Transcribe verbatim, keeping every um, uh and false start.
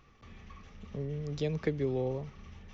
генка белова